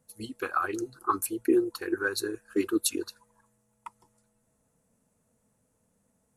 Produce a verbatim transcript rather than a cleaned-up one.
Wie bei allen Amphibien teilweise reduziert.